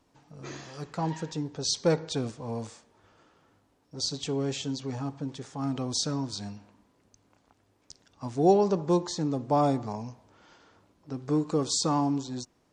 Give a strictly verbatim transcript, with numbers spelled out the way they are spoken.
a comforting perspective of the situations we happen to find ourselves in. Of all the books in the Bible, the book of Psalms is